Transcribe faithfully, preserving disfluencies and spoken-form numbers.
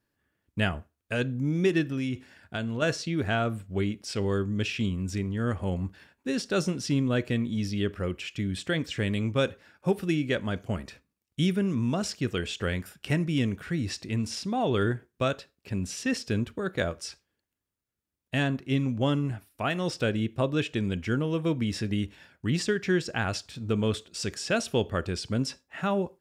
Now, admittedly, unless you have weights or machines in your home, this doesn't seem like an easy approach to strength training, but hopefully you get my point. Even muscular strength can be increased in smaller but consistent workouts. And in one final study published in the Journal of Obesity, researchers asked the most successful participants how